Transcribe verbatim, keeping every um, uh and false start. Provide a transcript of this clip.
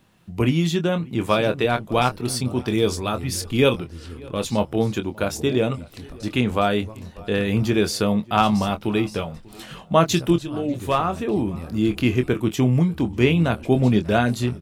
Brígida e vai até a quatrocentos e cinquenta e três, lado esquerdo, próximo à ponte do Castelhano, de quem vai é, em direção a Mato Leitão. Uma atitude louvável e que repercutiu muito bem na comunidade